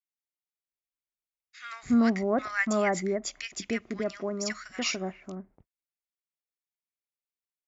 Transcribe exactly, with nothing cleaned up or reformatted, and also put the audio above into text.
Ну вот, молодец, теперь тебя понял, все хорошо.